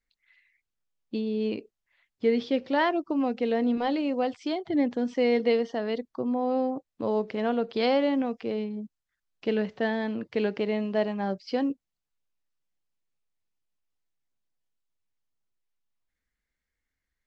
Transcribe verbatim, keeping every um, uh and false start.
Y yo dije, claro, como que los animales igual sienten, entonces él debe saber cómo, o que no lo quieren, o que, que lo están, que lo quieren dar en adopción.